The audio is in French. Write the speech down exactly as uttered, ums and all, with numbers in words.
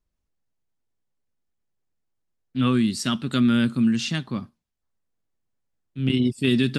Ah oui, c'est un peu comme, euh, comme le chien, quoi. Mais il fait deux